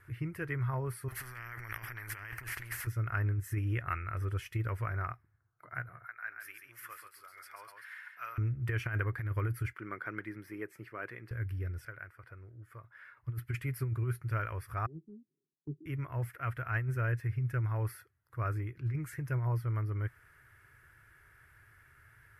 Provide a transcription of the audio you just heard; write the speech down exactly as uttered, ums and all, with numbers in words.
hinter dem Haus sozusagen und auch an den Seiten schließt es an einen See an. Also das steht auf einer, einer, an einem Seeufer sozusagen, das Haus. Ähm, der scheint aber keine Rolle zu spielen. Man kann mit diesem See jetzt nicht weiter interagieren. Das ist halt einfach dann nur Ufer. Und es besteht zum größten Teil aus Rasen. Eben auf, auf der einen Seite hinterm Haus, quasi links hinterm Haus, wenn man so möchte,